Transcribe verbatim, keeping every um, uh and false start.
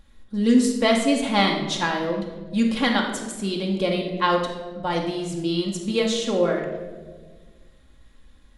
Loose Bessie's hand, child. You cannot succeed in getting out by these means, be assured.